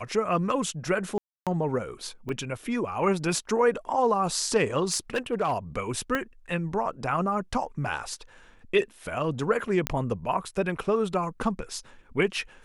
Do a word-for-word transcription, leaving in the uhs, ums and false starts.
Archer, a most dreadful storm arose, which in a few hours destroyed all our sails, splintered our bowsprit, and brought down our topmast. It fell directly upon the box that enclosed our compass, which,